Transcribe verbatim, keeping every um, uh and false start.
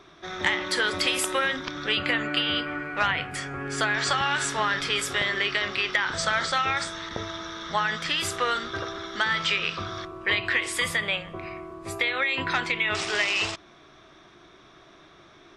Add two teaspoons legume ghee, right. Soy sauce, one teaspoon legume ghee, dark soy sauce, one teaspoon Maggi liquid seasoning. Stirring continuously.